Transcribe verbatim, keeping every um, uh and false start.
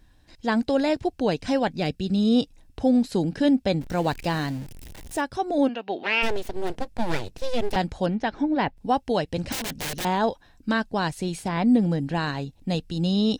หลังตัวเลขผู้ป่วยไข้หวัดใหญ่ปีนี้พุ่งสูงขึ้นเป็นประวัติการจากข้อมูลระบุว่ามีจำนวนผู้ป่วยที่ยืนยันผลจากห้องแลบว่าป่วยเป็นไข้หวัดใหญ่แล้วมากกว่า สี่แสนหนึ่งหมื่น รายในปีนี้